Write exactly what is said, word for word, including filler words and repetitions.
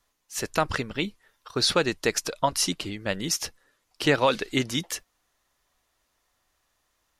Cette imprimerie reçoit des textes antiques et humanistes qu'Herold édite.